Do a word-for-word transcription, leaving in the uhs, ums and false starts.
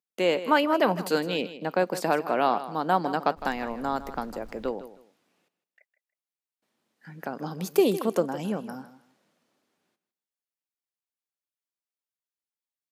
で、まあ今でも普通に仲良くしてはるから、まあ何もなかったんやろうなって感じやけど、なんかまあ見ていいことないよな。